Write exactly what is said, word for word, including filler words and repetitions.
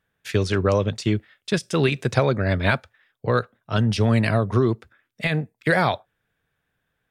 feels irrelevant to you, just delete the Telegram app or unjoin our group and you're out.